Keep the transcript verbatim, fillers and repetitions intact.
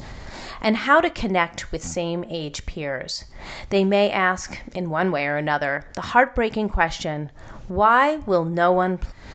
and how to connect with same-age peers. They may ask, in one way or another, the heartbreaking question, why will no one